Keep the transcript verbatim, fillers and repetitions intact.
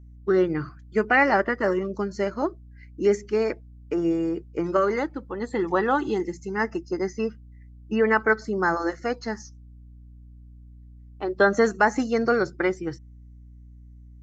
Bueno, yo para la otra te doy un consejo y es que eh, en Google tú pones el vuelo y el destino al que quieres ir y un aproximado de fechas. Entonces vas siguiendo los precios.